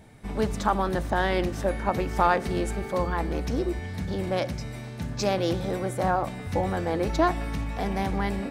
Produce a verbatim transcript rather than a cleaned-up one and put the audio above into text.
With Tom on the phone for probably five years before I met him, he met Jenny, who was our former manager, and then when